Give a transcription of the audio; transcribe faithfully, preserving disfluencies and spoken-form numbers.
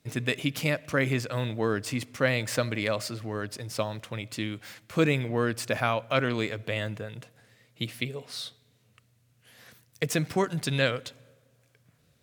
And that he can't pray his own words. He's praying somebody else's words in Psalm twenty-two, putting words to how utterly abandoned he feels. It's important to note